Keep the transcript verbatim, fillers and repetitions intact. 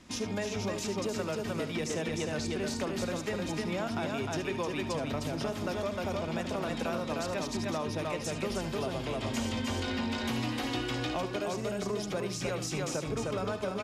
Sotmesos al setge de l'artilleria sèrbia després que el president bosnià Adi Izetbegovic ha refusat l'acord per permetre l'entrada dels cascos blaus a aquests dos enclavaments. El president rus Boris Yeltsin s'ha proclamat